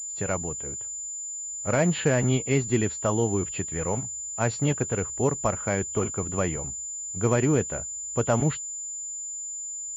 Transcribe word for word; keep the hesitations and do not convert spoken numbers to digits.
работают. Раньше они ездили в столовую вчетвером, а с некоторых пор порхают только вдвоем. Говорю это, потому что